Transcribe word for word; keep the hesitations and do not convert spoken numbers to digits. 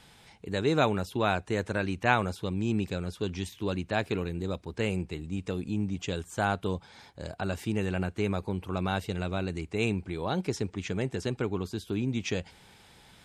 ed aveva una sua teatralità, una sua mimica, una sua gestualità che lo rendeva potente, il dito indice alzato eh, alla fine dell'anatema contro la mafia nella Valle dei Templi, o anche semplicemente sempre quello stesso indice